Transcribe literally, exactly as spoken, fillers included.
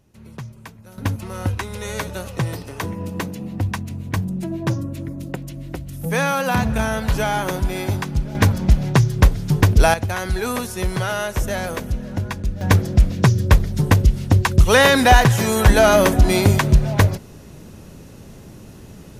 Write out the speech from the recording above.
Feel like I'm drowning, like I'm losing myself. Claim that you love me.